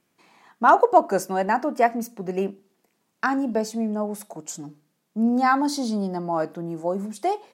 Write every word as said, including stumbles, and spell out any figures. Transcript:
Малко по-късно едната от тях ми сподели: Ани, беше ми много скучно. Нямаше жени на моето ниво и въобще